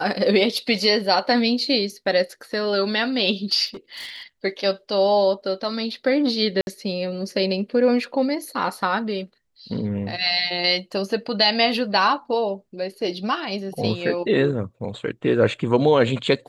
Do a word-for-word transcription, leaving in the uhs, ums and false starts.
Eu ia te pedir exatamente isso. Parece que você leu minha mente. Porque eu tô totalmente perdida, assim. Eu não sei nem por onde começar, sabe? Hum, É, então, se você puder me ajudar, pô, vai ser demais, com assim. Eu. certeza, com certeza. Acho que vamos, a gente tinha que